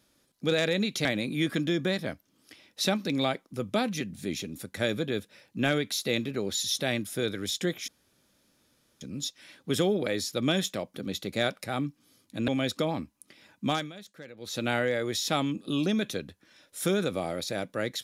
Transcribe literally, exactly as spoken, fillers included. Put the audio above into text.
Without any training, you can do better. Something like the budget vision for COVID of no extended or sustained further restrictions was always the most optimistic outcome and almost gone. My most credible scenario is some limited further virus outbreaks